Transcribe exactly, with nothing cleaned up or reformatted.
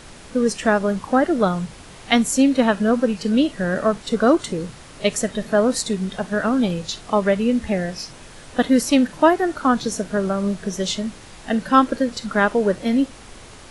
who was travelling quite alone, and seemed to have nobody to meet her or to go to, except a fellow student of her own age, already in Paris, but who seemed quite unconscious of her lonely position, and competent to grapple with any